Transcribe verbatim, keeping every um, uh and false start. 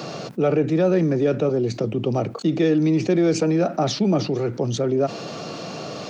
la retirada inmediata del Estatuto Marco y que el Ministerio de Sanidad asuma su responsabilidad.